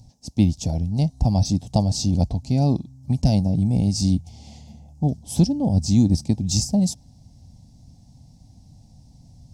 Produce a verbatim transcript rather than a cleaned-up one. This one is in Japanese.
スピリチュアルにね、魂と魂が溶け合うみたいなイメージをするのは自由ですけど、実際に